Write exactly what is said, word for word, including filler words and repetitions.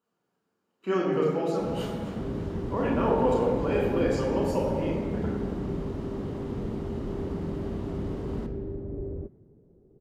Purely because Paul said, I already know what God's got a plan for me, so we're not stopping here.